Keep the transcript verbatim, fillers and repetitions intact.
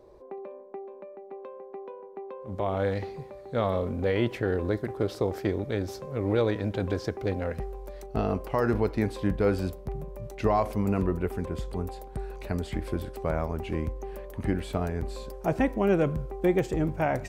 By uh, nature, liquid crystal field is really interdisciplinary. Uh, part of what the Institute does is draw from a number of different disciplines: chemistry, physics, biology, computer science. I think one of the biggest impacts